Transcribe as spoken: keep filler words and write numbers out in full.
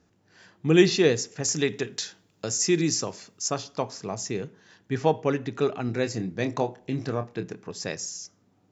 Malaysia has facilitated a series of such talks last year before political unrest in Bangkok interrupted the process.